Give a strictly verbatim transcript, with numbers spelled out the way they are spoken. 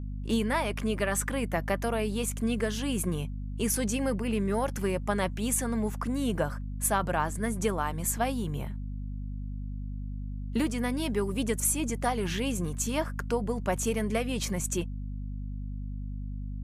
И иная книга раскрыта, которая есть книга жизни, и судимы были мертвые по написанному в книгах, сообразно с делами своими. Люди на небе увидят все детали жизни тех, кто был потерян для вечности,